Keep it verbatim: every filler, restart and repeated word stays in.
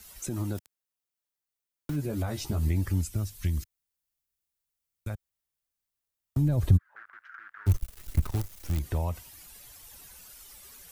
achtzehnhundert wurde der Leichnam Lincolns nach Springfield auf dem Gekrupft liegt dort